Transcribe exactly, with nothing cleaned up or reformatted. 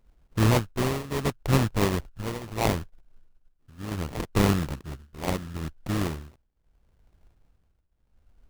He has builded a temple with hell light. You have burned it with blood and tears.